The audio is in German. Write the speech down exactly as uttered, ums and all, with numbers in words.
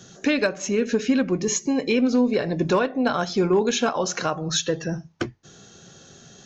Pilgerziel für viele Buddhisten ebenso wie eine bedeutende archäologische Ausgrabungsstätte.